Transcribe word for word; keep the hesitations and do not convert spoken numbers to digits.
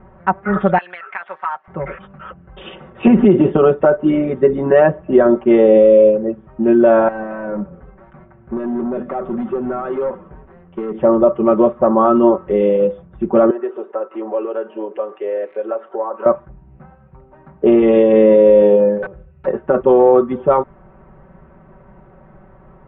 appunto dal mercato fatto. Sì, sì, ci sono stati degli innesti anche nel, nel, nel mercato di gennaio che ci hanno dato una grossa mano e sicuramente sono stati un valore aggiunto anche per la squadra. E è stato, diciamo,